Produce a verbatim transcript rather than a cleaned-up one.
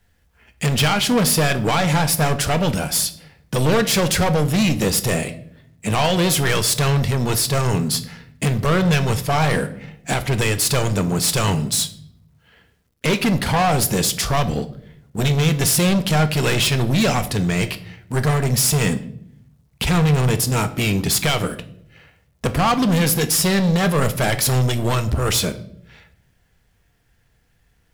And Joshua said, Why hast thou troubled us? The Lord shall trouble thee this day. And all Israel stoned him with stones, and burned them with fire, after they had stoned them with stones. Achan caused this trouble when he made the same calculation we often make regarding sin, counting on its not being discovered. The problem is that sin never affects only one person.